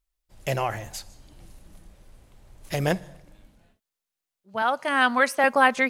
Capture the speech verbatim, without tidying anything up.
in our hands. Amen. Welcome. We're so glad you're